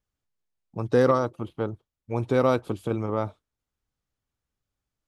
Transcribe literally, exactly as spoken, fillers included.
وانت ايه رأيك في الفيلم وانت ايه رأيك في الفيلم بقى؟